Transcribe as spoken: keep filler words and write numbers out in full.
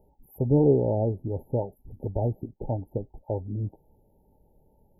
Familiarise yourself with the basic concept of neutrons.